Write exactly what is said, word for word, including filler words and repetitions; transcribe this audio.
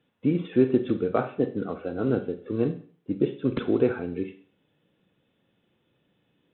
Dies führte zu bewaffneten Auseinandersetzungen, die bis zum Tode Heinrichs